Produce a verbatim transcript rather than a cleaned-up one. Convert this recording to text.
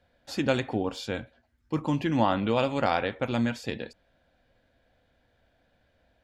dalle corse, pur continuando a lavorare per la Mercedes.